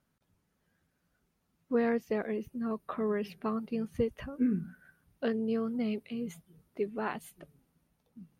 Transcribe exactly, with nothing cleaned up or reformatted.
Where there is no corresponding system, a new name is devised.